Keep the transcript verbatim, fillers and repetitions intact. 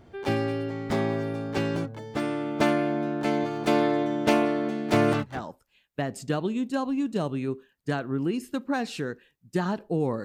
Health. That's w w w dot release the pressure dot org.